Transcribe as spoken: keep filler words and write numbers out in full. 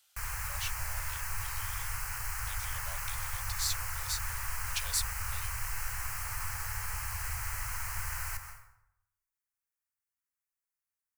thinking about getting into service, which has really